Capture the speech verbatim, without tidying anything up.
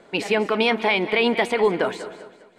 Misión comienza en treinta segundos.